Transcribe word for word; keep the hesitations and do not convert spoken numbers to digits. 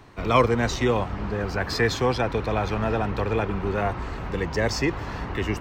l'ordenació dels accessos a tota la zona de l'entorn de l'Avinguda de l'Exèrcit, que just